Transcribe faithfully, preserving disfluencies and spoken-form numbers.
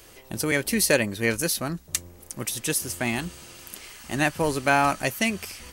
And so we have two settings. We have this one, which is just the fan, and that pulls about, I think,